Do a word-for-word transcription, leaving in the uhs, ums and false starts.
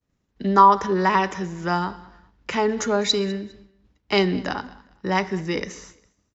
not let the contraction end like this.